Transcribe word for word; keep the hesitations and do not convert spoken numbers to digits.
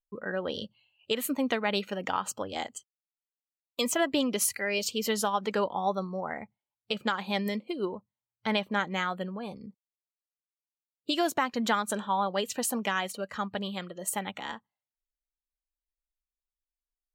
early. He doesn't think they're ready for the gospel yet. Instead of being discouraged, he's resolved to go all the more. If not him, then who? And if not now, then when? He goes back to Johnson Hall and waits for some guys to accompany him to the Seneca.